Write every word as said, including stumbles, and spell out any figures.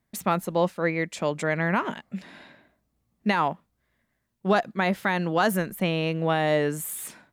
responsible for your children or not. Now, what my friend wasn't saying was